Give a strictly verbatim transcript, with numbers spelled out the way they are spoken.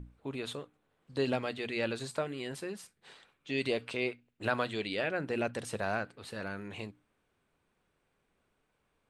curioso, de la mayoría de los estadounidenses, yo diría que la mayoría eran de la tercera edad, o sea, eran gente